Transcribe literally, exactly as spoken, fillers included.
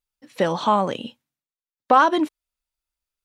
Phil Hawley. Bob and